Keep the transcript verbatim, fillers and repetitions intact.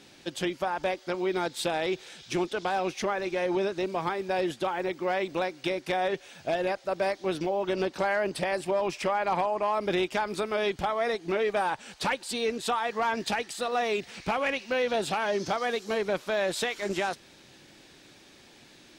Too far back the win, I'd say. Junta Bale's trying to go with it. Then behind those, Dinah Gray, Black Gecko. And at the back was Morgan McLaren. Taswell's trying to hold on, but here comes a move. Poetic Mover takes the inside run, takes the lead. Poetic Mover's home. Poetic Mover first, second just.